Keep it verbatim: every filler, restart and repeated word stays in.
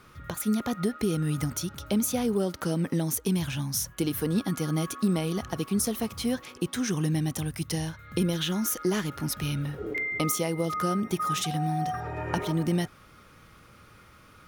Parce qu'il n'y a pas deux P M E identiques, M C I WorldCom lance Émergence. Téléphonie, internet, email, avec une seule facture et toujours le même interlocuteur. Émergence, la réponse P M E. M C I WorldCom, décrochez le monde. Appelez-nous dès maintenant.